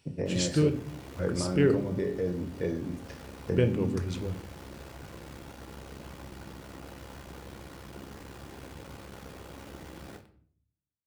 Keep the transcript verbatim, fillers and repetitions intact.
She stood, the spirit bent over his way.